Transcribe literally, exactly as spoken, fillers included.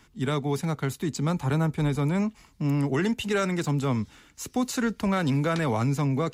이라고 생각할 수도 있지만 다른 한편에서는 음, 올림픽이라는 게 점점 스포츠를 통한 인간의 완성과